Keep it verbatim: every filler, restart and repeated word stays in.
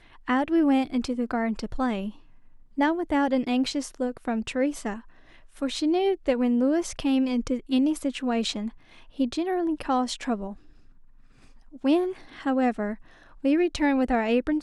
Out we went into the garden to play, not without an anxious look from Teresa, for she knew that when Louis came into any situation, he generally caused trouble. When, however, we returned with our aprons